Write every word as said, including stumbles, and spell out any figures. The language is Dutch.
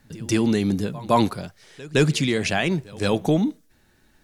deelnemende banken. Leuk dat jullie er zijn. Welkom.